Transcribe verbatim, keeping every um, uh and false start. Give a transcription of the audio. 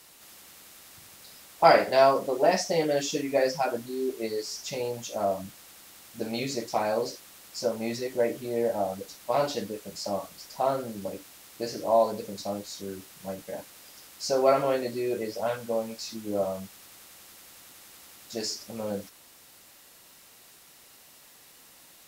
Alright, now the last thing I'm going to show you guys how to do is change um, the music files. So music right here, um, there's a bunch of different songs. Ton, like, this is all the different songs for Minecraft. So what I'm going to do is I'm going to um, just, I'm going to